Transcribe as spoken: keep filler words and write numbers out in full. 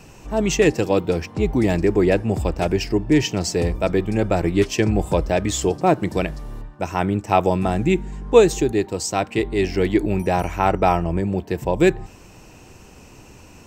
همیشه اعتقاد داشت یک گوینده باید مخاطبش رو بشناسه و بدونه برای چه مخاطبی صحبت میکنه و همین توانمندی باعث شده تا سبک اجرای اون در هر برنامه متفاوت